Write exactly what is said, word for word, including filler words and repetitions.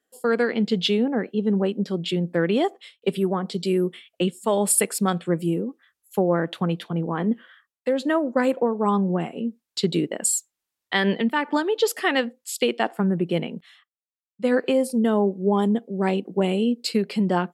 further into June, or even wait until June thirtieth if you want to do a full six-month review for twenty twenty-one. There's no right or wrong way to do this. And in fact, let me just kind of state that from the beginning. There is no one right way to conduct